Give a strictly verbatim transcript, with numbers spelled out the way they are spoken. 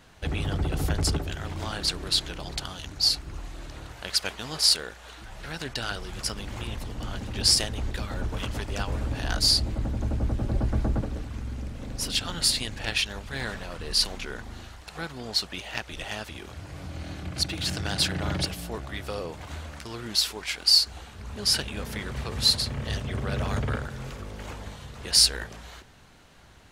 by being on the offensive and our lives are risked at all times. I expect no less, sir. I'd rather die leaving something meaningful behind than just standing guard waiting for the hour to pass. Such honesty and passion are rare nowadays, soldier. The Red Wolves would be happy to have you. Speak to the Master-at-Arms at Fort Griveau, the LaRue's fortress. He'll set you up for your post, and your red armor. Yes, sir.